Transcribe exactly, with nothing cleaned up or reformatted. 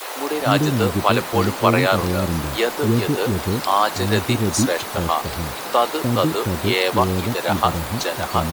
നമ്മുടെ രാജ്യത്ത് പലപ്പോഴും പറയാറുണ്ട് യത് യത് ആചരതി ശ്രേഷ്ഠഃ തത് തത് ഏവ ഇതരഃ ജനഃ.